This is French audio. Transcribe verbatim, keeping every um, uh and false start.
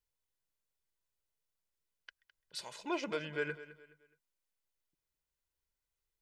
C'est un fromage, la Babybel.